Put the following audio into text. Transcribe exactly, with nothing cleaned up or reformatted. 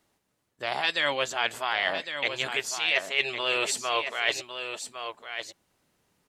The heather was on fire, and you could see a thin blue smoke rising. Blue smoke rising.